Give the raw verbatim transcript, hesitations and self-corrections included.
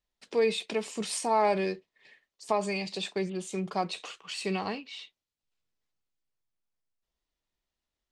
Depois, para forçar, fazem estas coisas assim um bocado desproporcionais.